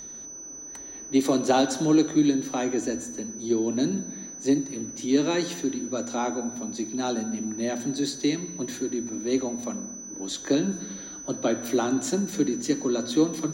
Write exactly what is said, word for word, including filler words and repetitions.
Die von Salzmolekülen freigesetzten Ionen sind im Tierreich für die Übertragung von Signalen im Nervensystem und für die Bewegung von Muskeln und bei Pflanzen für die Zirkulation von